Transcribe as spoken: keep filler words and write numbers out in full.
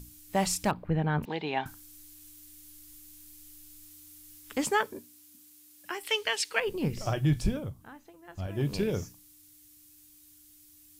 They're stuck with an Aunt Lydia. Isn't that... I think that's great news. I do too. I think that's great I do news. too.